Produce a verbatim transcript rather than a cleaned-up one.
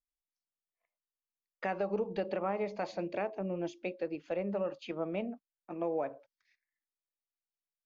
Cada grup de treball està centrat en un aspecte diferent de l'arxivament en la web.